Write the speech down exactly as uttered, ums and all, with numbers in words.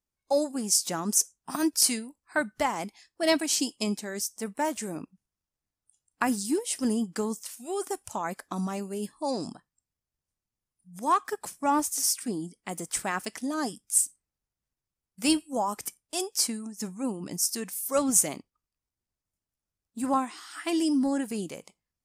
always jumps onto her bed whenever she enters the bedroom. I usually go through the park on my way home, walk across the street at the traffic lights. They walked into the room and stood frozen. You are highly motivated